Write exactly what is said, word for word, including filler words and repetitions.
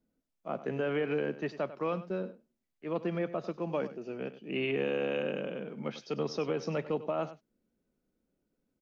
Pá, tem de haver, tem de estar pronta e volta e meia passa o comboio, estás a ver? E, uh, mas se tu não soubesse onde é que ele passa,